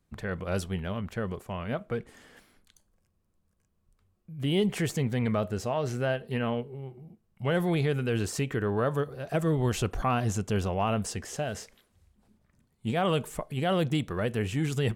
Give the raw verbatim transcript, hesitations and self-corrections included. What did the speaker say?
I'm terrible, as we know, I'm terrible at following up. But the interesting thing about this all is that, you know, whenever we hear that there's a secret, or wherever ever we're surprised that there's a lot of success, you gotta look. You gotta look deeper, right? There's usually a